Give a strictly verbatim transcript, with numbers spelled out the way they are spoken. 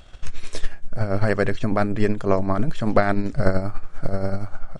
ហើយអ្វីដែលខ្ញុំបានរៀនកន្លងមកហ្នឹងខ្ញុំបាន